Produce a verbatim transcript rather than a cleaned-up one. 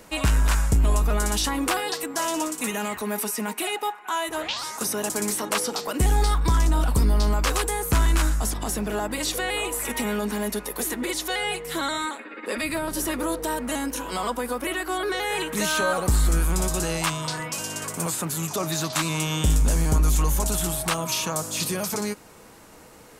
Nuova collana shine bright like a diamond, mi gridano come fossi una K-pop idol. Questo rapper mi sta addosso da quando ero una minor, da quando non avevo design. Ho, ho sempre la bitch face che tiene lontane tutte queste bitch fake, huh? Baby girl, tu sei brutta dentro, non lo puoi coprire col make-up. Liscio rosso e fumo codeine, nonostante tutto il viso clean. Lei mi manda solo foto su Snapchat, ci tiene a farmi